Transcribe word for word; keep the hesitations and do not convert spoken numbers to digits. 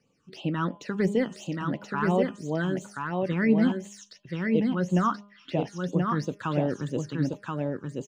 came out to resist. Came out the crowd resist. was the crowd very was mixed. Very it mixed. was not just it was workers not of color resisting the, of color resisting.